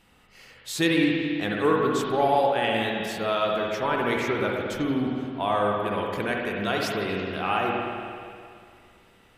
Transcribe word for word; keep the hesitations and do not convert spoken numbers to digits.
City and urban sprawl, and uh, they're trying to make sure that the two are, you know, connected nicely. And I